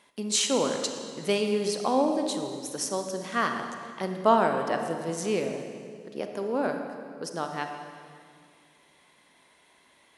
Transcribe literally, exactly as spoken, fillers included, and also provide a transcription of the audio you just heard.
In short, they used all the jewels the Sultan had and borrowed of the vizier, but yet the work was not happening.